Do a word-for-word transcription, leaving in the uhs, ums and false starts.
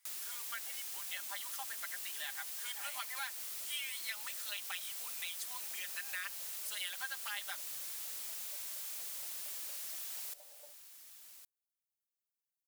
คือประเทศญี่ปุ่นเนี่ยพายุเข้าเป็นปกติเลยครับคือด้วยความที่ว่าที่ยังไม่เคยไปญี่ปุ่นในช่วงเดือนนั้นๆส่วนใหญ่เราก็จะไปแบบ